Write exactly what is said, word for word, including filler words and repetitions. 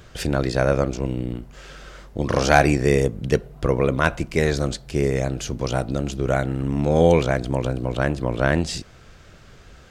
finalitzada doncs, un, un rosari de, de problemàtiques doncs, que han suposat doncs, durant molts anys, molts anys, molts anys, molts anys,